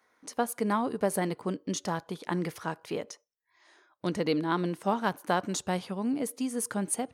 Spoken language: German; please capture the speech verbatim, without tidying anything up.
was genau über seine Kunden staatlich angefragt wird. Unter dem Namen Vorratsdatenspeicherung ist dieses Konzept